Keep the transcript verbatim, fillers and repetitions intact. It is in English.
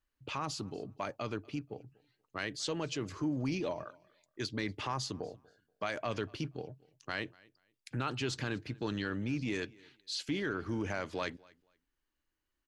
possible by other people, right? So much of who we are is made possible by other people, right? Not just kind of people in your immediate sphere who have like